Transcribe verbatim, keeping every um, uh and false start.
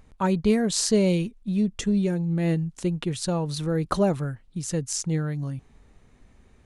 "I dare say you two young men think yourselves very clever," he said sneeringly.